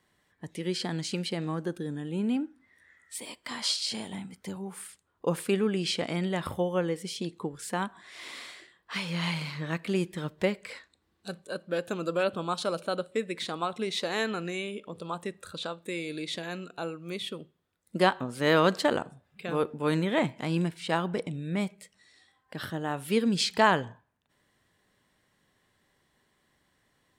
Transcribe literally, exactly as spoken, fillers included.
את תראי שאנשים שהם מאוד אדרנלינים, זה קשה להם בטירוף. או אפילו להישען לאחור על איזושהי קורסה, איי איי, רק להתרפק. את, את בעצם מדברת ממש על הצד הפיזי, כשאמרת להישען, אני אוטומטית חשבתי להישען על מישהו. גם, זה עוד שלב. כן. בוא, בואי נראה, האם אפשר באמת ככה להעביר משקל?